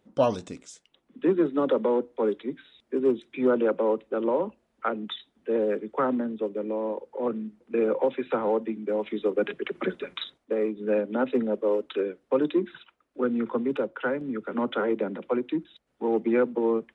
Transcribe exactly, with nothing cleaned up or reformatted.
politics? This is not about politics. This is purely about the law and the requirements of the law on the officer holding the office of the Deputy President. There is uh, nothing about uh, politics. When you commit a crime, you cannot hide under politics. We will be able